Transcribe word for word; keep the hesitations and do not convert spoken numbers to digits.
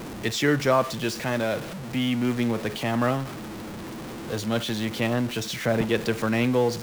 it's your job to just kind of be moving with the camera as much as you can, just to try to get different angles,